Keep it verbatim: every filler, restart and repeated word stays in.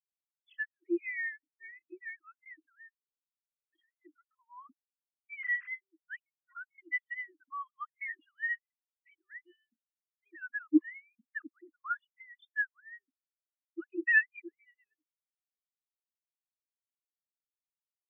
just here, they're here in Los Angeles, which is super cool. And like rough images of all Los Angeles, Saint Regis, you know, L A, definitely the last fish that was looking back, it was